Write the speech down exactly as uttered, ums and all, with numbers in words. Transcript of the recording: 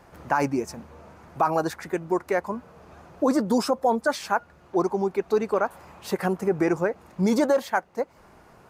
দায় দিয়েছেন। বাংলাদেশ ক্রিকেট বোর্ডকে এখন ওই যে দুশো পঞ্চাশ ষাট ওরকম উইকেট তৈরি করা, সেখান থেকে বের হয়ে নিজেদের স্বার্থে